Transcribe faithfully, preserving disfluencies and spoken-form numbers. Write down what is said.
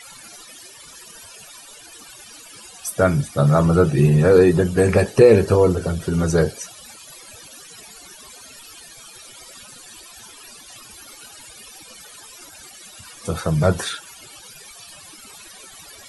استنى استنى المزاد ايه؟ ده, ده, ده التالت هو اللي كان في المزاد. منتخب بدر.